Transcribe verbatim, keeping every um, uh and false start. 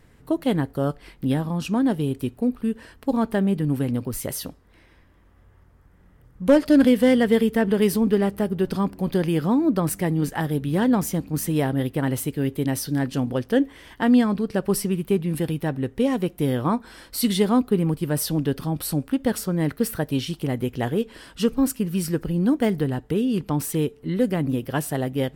qu'aucun accord ni arrangement n'avait été conclu pour entamer de nouvelles négociations. Bolton révèle la véritable raison de l'attaque de Trump contre l'Iran. Dans Sky News Arabia, l'ancien conseiller américain à la sécurité nationale John Bolton a mis en doute la possibilité d'une véritable paix avec Téhéran, suggérant que les motivations de Trump sont plus personnelles que stratégiques. Il a déclaré « Je pense qu'il vise le prix Nobel de la paix. Il pensait le gagner grâce à la guerre